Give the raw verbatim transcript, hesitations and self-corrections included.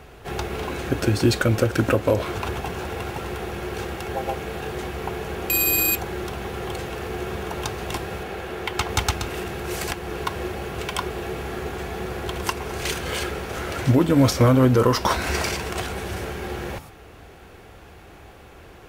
Это здесь контакт и пропал. Будем восстанавливать дорожку.